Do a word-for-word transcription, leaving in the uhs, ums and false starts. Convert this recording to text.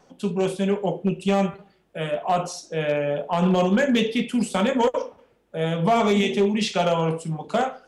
Տբրոցներու օգնության ած անմանում է, մետքի թուրսան է, որ վաղը եթե ուրիշ կառավարություն մկա,